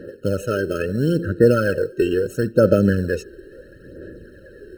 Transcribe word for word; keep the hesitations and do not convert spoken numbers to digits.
栽培にかけられるっていう、そういった場面です。